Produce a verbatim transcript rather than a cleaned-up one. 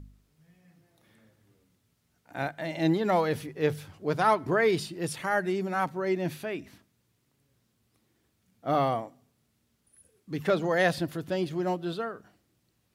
Uh, and, and, you know, if, if without grace, it's hard to even operate in faith. Uh, because we're asking for things we don't deserve.